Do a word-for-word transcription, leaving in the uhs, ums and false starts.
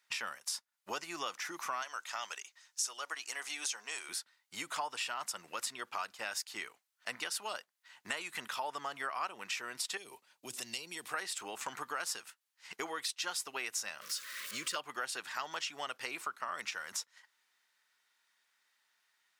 Insurance. Whether you love true crime or comedy, celebrity interviews or news, you call the shots on what's in your podcast queue. And guess what? Now you can call them on your auto insurance too with the Name Your Price tool from Progressive. It works just the way it sounds. You tell Progressive how much you want to pay for car insurance,